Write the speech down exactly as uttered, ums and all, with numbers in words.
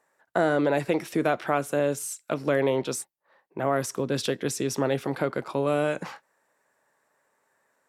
Um, and I think through that process of learning, just now our school district receives money from Coca-Cola.